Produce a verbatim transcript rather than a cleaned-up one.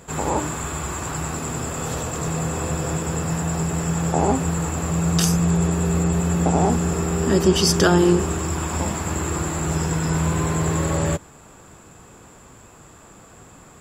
I think she's dying.